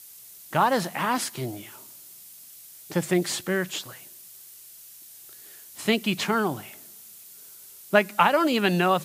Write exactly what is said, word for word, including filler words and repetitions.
God is asking you to think spiritually. Think eternally. Like, I don't even know if